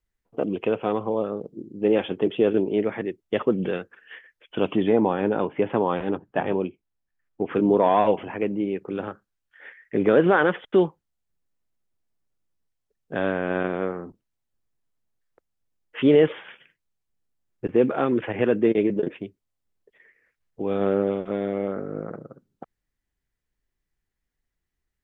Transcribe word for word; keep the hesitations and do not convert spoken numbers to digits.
قبل كده، فاهمة؟ هو الدنيا عشان تمشي لازم ايه الواحد ياخد استراتيجية معينة أو سياسة معينة في التعامل وفي المراعاة وفي الحاجات دي كلها. الجواز بقى نفسه آه في ناس بتبقى مسهلة الدنيا جدا فيه، و